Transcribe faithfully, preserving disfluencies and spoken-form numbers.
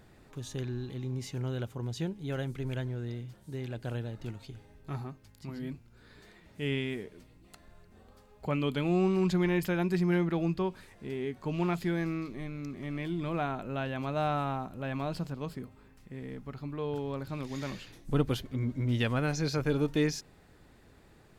pues el, el inicio, ¿no?, de la formación, y ahora en primer año de, de la carrera de teología. Ajá, sí, muy sí. bien. Eh, cuando tengo un, un seminarista delante siempre me pregunto eh, cómo nació en, en, en él, ¿no?, la, la, llamada, la llamada al sacerdocio. Eh, por ejemplo, Alejandro, cuéntanos. Bueno, pues mi llamada a ser sacerdote es